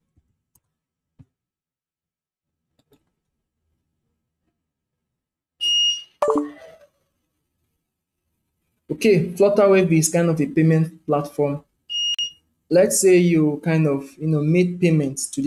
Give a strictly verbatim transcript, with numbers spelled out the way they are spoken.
Okay, Flutterwave is kind of a payment platform. Let's say you kind of, you know, made payments to